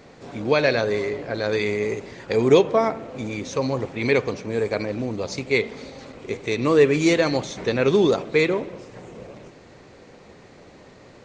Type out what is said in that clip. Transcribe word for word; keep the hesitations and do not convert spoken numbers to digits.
igual a la de, a la de Europa y somos los primeros consumidores de carne del mundo, así que este, no debiéramos tener dudas, pero